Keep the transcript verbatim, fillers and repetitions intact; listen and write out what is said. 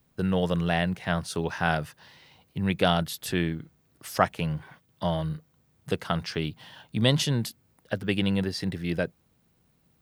the Northern Land Council have in regards to fracking on the country. You mentioned at the beginning of this interview that